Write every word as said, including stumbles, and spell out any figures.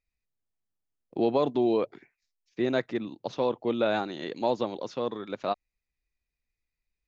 وبرضه في هناك الآثار كلها، يعني معظم الآثار اللي في